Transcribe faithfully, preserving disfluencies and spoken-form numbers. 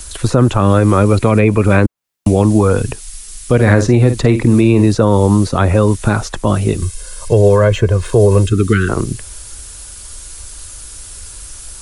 For some time I was not able to answer one word, but as he had taken me in his arms, I held fast by him, or I should have fallen to the ground.